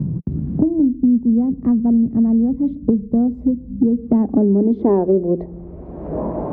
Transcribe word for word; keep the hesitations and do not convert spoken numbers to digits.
اون میگوید اولین عملیاتش احداث یک در آلمان شرقی بود.